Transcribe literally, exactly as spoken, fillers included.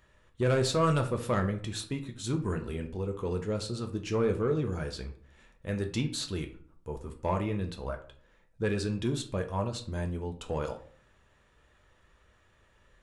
Yet I saw enough of farming to speak exuberantly in political addresses of the joy of early rising and the deep sleep, both of body and intellect, that is induced by honest manual toil.